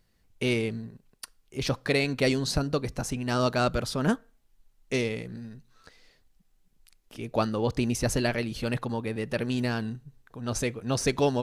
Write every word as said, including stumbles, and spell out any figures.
Eh, ellos creen que hay un santo que está asignado a cada persona. Eh, que cuando vos te iniciás en la religión es como que determinan, no sé, no sé cómo,